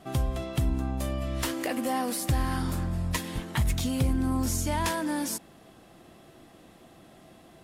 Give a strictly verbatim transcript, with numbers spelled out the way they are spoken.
Когда устал, откинулся на